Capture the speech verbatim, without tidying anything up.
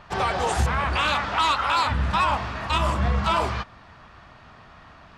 Start doing. Ah, ah, ah, ah, ah, ah.